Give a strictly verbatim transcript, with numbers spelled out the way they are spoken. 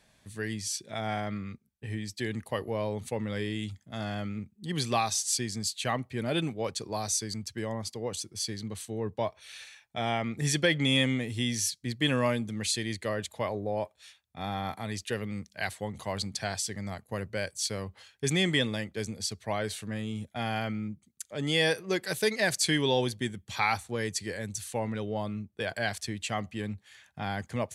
Vries, um, who's doing quite well in Formula E. Um, he was last season's champion. I didn't watch it last season, to be honest. I watched it the season before, but um, he's a big name. He's he's been around the Mercedes garage quite a lot, uh, and he's driven F one cars and testing and that quite a bit. So his name being linked isn't a surprise for me. Um, and yeah, look, I think F two will always be the pathway to get into Formula One, the F two champion, uh, coming up